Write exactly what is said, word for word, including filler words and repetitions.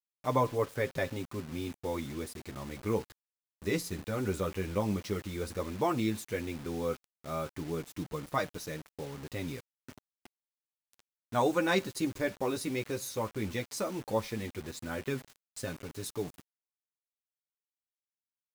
about what Fed tightening could mean for U S economic growth. This, in turn, resulted in long maturity U S government bond yields trending lower uh, towards two point five percent for the ten-year. Now, overnight, it seemed Fed policymakers sought to inject some caution into this narrative. San Francisco